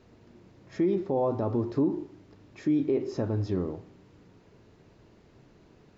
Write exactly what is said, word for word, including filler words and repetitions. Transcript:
three four double two three eight seven zero